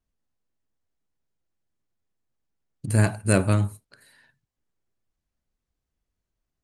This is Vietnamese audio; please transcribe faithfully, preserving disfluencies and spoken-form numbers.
Dạ, dạ vâng.